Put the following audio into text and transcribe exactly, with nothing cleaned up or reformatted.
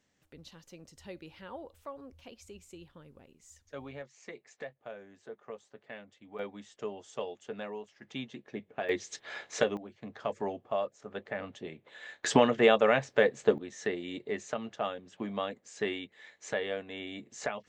Been chatting to Toby Howe from K C C Highways. So we have six depots across the county where we store salt, and they're all strategically placed so that we can cover all parts of the county. Because one of the other aspects that we see is sometimes we might see, say, only South